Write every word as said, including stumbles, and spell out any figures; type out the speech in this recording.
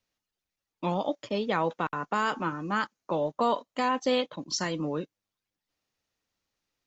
我屋企有爸爸媽媽，哥哥，家姐同細妹